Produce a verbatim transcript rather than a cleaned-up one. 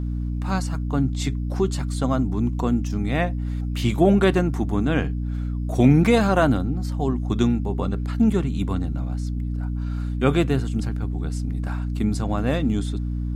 파 사건 직후 작성한 문건 중에 비공개된 부분을 공개하라는 서울고등법원의 판결이 이번에 나왔습니다. 여기에 대해서 좀 살펴보겠습니다. 김성환의 뉴스